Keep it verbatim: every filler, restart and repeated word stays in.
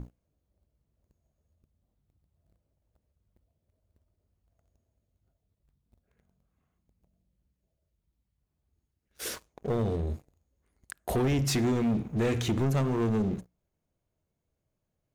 어, 거의 지금 내 기분상으로는